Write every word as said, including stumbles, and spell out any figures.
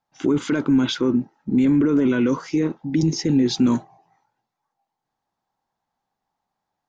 Fue francmasón, miembro de la logia Vincent Snow.